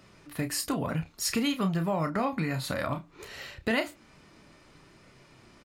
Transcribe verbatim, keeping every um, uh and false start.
uppväxt står. Skriv om det vardagliga, sa jag. Berätta